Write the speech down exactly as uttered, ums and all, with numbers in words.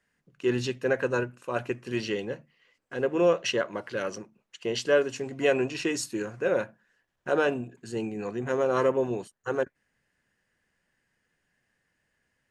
gelecekte ne kadar fark ettireceğini. Yani bunu şey yapmak lazım. Gençler de çünkü bir an önce şey istiyor, değil mi? Hemen zengin olayım, hemen arabam olsun, hemen